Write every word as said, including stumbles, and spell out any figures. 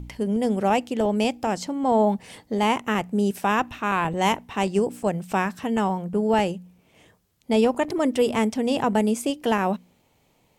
ถึงหนึ่งร้อยกิโลเมตรต่อชั่วโมงและอาจมีฟ้าผ่าและพายุฝนฟ้าคะนองด้วยนายกรัฐมนตรีแอนโทนี อัลบานิซีกล่าว